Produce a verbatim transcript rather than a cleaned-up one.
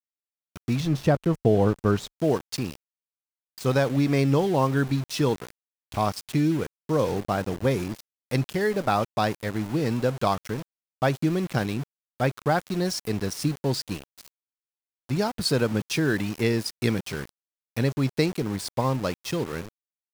Ephesians chapter four, verse fourteen. So that we may no longer be children, tossed to and fro by the waves, and carried about by every wind of doctrine, by human cunning, by craftiness and deceitful schemes. The opposite of maturity is immaturity, and if we think and respond like children,